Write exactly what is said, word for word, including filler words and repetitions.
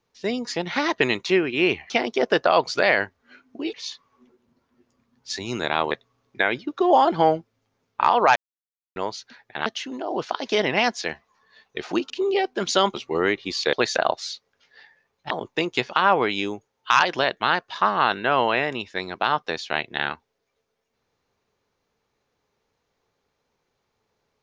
Things can happen in two years. Can't get the dogs there. Weeks. Seeing that I would. Now you go on home. I'll write signals and I'll let you know if I get an answer. If we can get them some. I was worried, he said, place else. I don't think if I were you, I'd let my pa know anything about this right now.